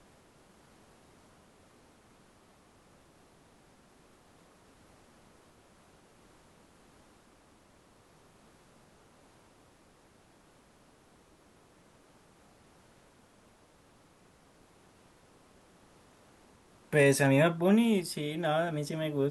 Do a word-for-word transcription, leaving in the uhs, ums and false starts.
Pues a mí Bad Bunny, sí, no, a mí sí me gusta.